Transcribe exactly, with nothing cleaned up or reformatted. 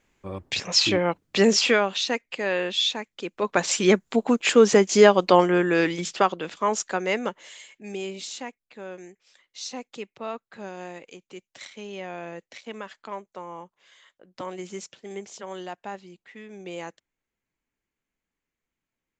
Euh, Bien et- sûr, bien sûr, chaque, euh, chaque époque, parce qu'il y a beaucoup de choses à dire dans le, le- l'histoire de France quand même, mais chaque, euh, chaque époque euh, était très, euh, très marquante dans, dans les esprits, même si on ne l'a pas vécu, mais à